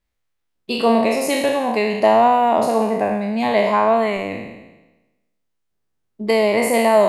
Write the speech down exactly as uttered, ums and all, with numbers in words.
Y como que eso siempre como que evitaba, o sea, como que también me alejaba de, de ver ese lado.